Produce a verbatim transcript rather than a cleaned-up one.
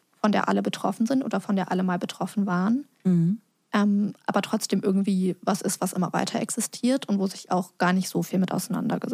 von der alle betroffen sind oder von der alle mal betroffen waren. Mhm. Ähm, aber trotzdem irgendwie was ist, was immer weiter existiert und wo sich auch gar nicht so viel mit auseinandergesetzt